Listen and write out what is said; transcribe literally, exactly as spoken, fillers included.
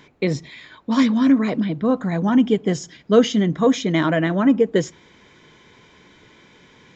is, well, I want to write my book, or I want to get this lotion and potion out, and I want to get this